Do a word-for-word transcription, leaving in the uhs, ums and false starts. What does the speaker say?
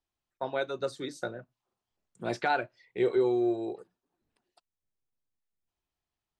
com a moeda da Suíça, né? Mas, cara, eu... eu...